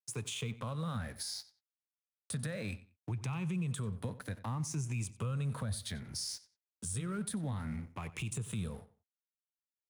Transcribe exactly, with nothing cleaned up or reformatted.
that shape our lives. Today, we're diving into a book that answers these burning questions. Zero to One by Peter Thiel.